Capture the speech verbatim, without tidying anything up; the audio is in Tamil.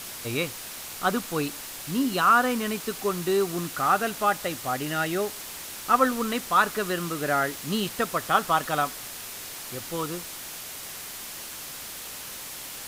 ஏ அது போய் நீ யாரை நினைத்து கொண்டு உன் காதல் பாட்டை பாடினாயோ அவள் உன்னை பார்க்க விரும்புகிறாள். நீ இஷ்டப்பட்டால் பார்க்கலாம். எப்போது?